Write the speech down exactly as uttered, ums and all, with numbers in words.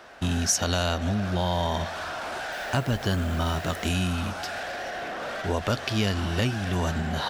سلام الله أبدا ما بقيت وبقي الليل والنهار.